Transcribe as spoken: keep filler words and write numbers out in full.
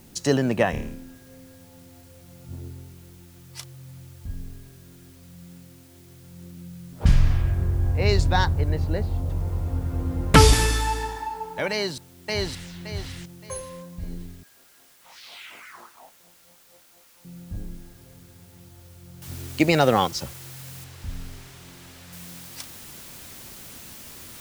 still in the game. Is that in this list? There it is. It is. It is. Give me another answer.